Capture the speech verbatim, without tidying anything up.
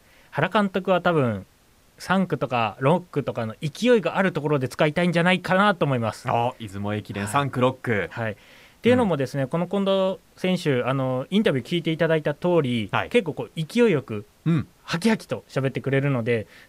原監督は多分さん区とかろっ区とかの勢いがあるところで使いたいんじゃないかなと思います。あ、出雲駅伝さん区ろっ区、はいはい、っていうのもですね、うん、この近藤選手あのインタビュー聞いていただいた通り、はい、結構こう勢いよく、うん、ハキハキと喋ってくれるので、